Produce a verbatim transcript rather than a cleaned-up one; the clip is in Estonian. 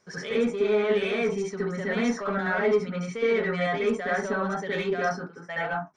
kus Eesti E L-i eesistumise meeskonnal Välisministeeriumi ja teiste asjaomaste riigiasutustega.